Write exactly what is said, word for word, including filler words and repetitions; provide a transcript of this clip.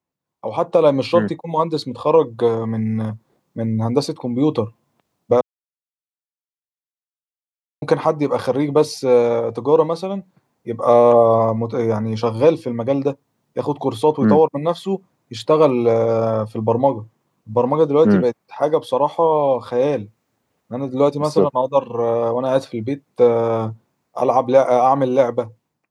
أو حتى لا مش شرط إمم. يكون مهندس متخرّج من من هندسة كمبيوتر ب ممكن حد يبقى خرّيج بس تجارة مثلًا، يبقى مت يعني شغّال في المجال ده، ياخد كورسات إمم. ويطوّر من نَفْسه، يشتغل في البرمجة. البرمجة دلوقتي إمم. بقت حاجة بصراحة خيال. أنا دلوقتي مثلًا بالضبط. أقدر وأنا قاعد في البيت ألعب لع أعمل لعبة.